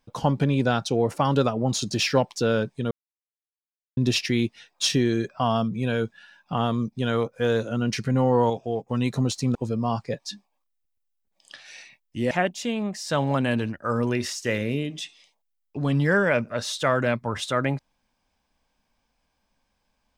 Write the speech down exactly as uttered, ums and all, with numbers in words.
company that or a founder that wants to disrupt a you know industry to um, you know um, you know uh, an entrepreneur or, or an e-commerce team of a market? Yeah, catching someone at an early stage when you're a, a startup or starting